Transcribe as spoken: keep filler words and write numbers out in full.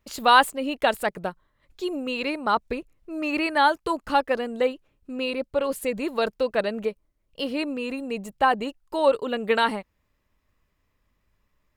ਵਿਸ਼ਵਾਸ ਨਹੀਂ ਕਰ ਸਕਦਾ ਕੀ ਮੇਰੇ ਮਾਪੇ ਮੇਰੇ ਨਾਲ ਧੋਖਾ ਕਰਨ ਲਈ ਮੇਰੇ ਭਰੋਸੇ ਦੀ ਵਰਤੋਂ ਕਰਨਗੇ। ਇਹ ਮੇਰੀ ਨਿੱਜਤਾ ਦੀ ਘੋਰ ਉਲੰਘਣਾ ਹੈ।